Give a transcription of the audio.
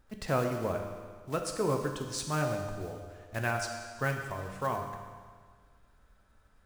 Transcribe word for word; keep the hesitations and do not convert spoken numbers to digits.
I tell you what, let's go over to the Smiling Pool and ask Grandfather Frog.